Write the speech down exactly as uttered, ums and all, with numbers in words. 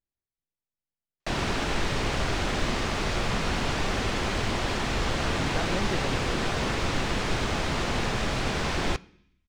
Totalmente.